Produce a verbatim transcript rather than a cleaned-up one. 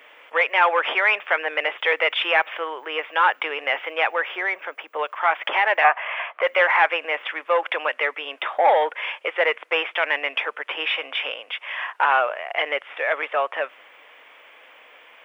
Right now we're hearing from the minister that she absolutely is not doing this, and yet we're hearing from people across Canada that they're having this revoked, and what they're being told is that it's based on an interpretation change, uh, and it's a result of